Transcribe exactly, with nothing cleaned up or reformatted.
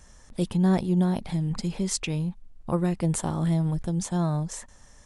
They cannot unite him to history or reconcile him with themselves.